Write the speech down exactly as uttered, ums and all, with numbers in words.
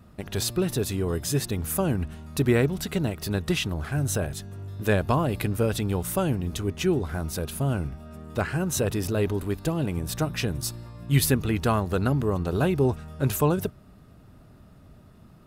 Connect a splitter to your existing phone to be able to connect an additional handset, thereby converting your phone into a dual handset phone. The handset is labelled with dialing instructions. You simply dial the number on the label and follow the